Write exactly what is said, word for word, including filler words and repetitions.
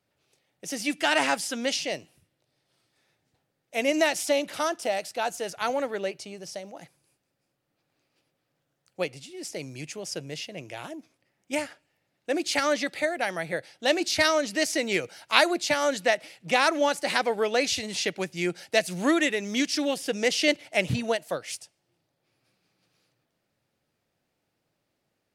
It says you've got to have submission. And in that same context, God says, I want to relate to you the same way. Wait, did you just say mutual submission in God? Yeah. Let me challenge your paradigm right here. Let me challenge this in you. I would challenge that God wants to have a relationship with you that's rooted in mutual submission, and he went first.